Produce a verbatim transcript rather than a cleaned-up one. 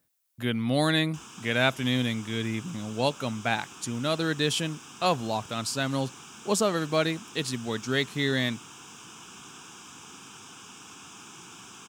Good morning, good afternoon, and good evening, and welcome back to another edition of Locked On Seminoles. What's up, everybody? It's your boy Drake here, and